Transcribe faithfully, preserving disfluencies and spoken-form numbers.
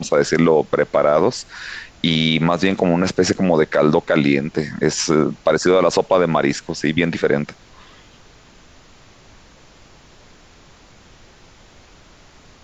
a decirlo, preparados, y más bien como una especie como de caldo caliente. Es eh, parecido a la sopa de mariscos y bien diferente.